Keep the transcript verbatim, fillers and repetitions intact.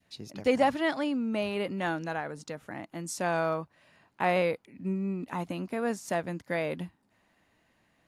She's different. They definitely made it known that I was different. And so I, I think it was seventh grade.